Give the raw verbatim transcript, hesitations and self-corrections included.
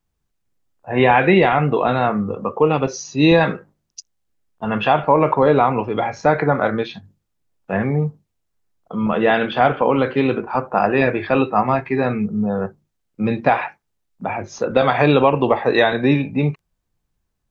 هي عاديه عنده، انا ب- باكلها، بس هي انا مش عارف اقول لك هو ايه اللي عامله فيه، بحسها كده مقرمشه. فاهمني؟ أما- يعني مش عارف اقول لك ايه اللي بيتحط عليها بيخلي طعمها كده م- م- من تحت. بحس ده محل برضو بح... يعني دي دي